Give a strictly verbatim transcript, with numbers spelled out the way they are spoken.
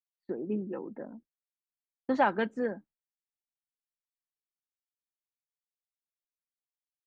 水里游的，多少个字？